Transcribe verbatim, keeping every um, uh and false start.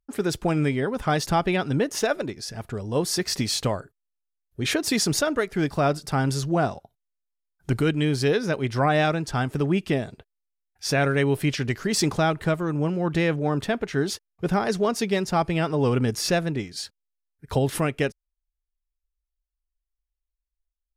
for this point in the year, with highs topping out in the mid seventies after a low sixties start. We should see some sun break through the clouds at times as well. The good news is that we dry out in time for the weekend. Saturday will feature decreasing cloud cover and one more day of warm temperatures, with highs once again topping out in the low to mid seventies. The cold front gets